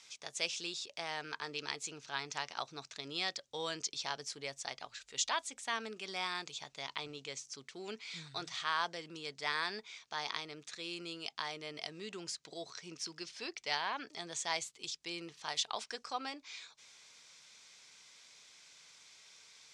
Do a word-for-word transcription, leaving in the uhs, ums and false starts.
tatsächlich ähm, an dem einzigen freien Tag auch noch trainiert und ich habe zu der Zeit auch für Staatsexamen gelernt. Ich hatte einiges zu tun mhm. und habe mir dann bei einem Training einen Ermüdungsbruch hinzugefügt. Ja? Das heißt, ich bin falsch aufgekommen.